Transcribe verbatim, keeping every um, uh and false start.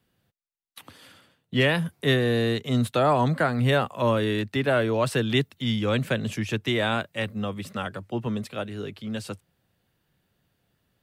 Ja, øh, en større omgang her, og øh, det, der jo også er lidt i øjenfaldene, synes jeg, det er, at når vi snakker brud på menneskerettigheder i Kina, så